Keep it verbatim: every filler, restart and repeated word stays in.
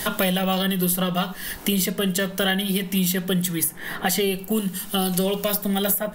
हा पहिला भाग आणि दुसरा भाग तीनशे पंच्याहत्तर आणि हे तीनशे पंचवीस असे एकूण जवळपास तुम्हाला सात